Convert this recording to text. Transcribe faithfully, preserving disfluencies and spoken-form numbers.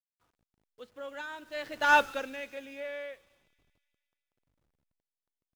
उस प्रोग्राम से खिताब करने के लिए